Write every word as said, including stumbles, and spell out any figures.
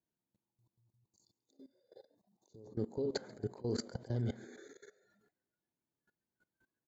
Лунный кот, приколы с котами.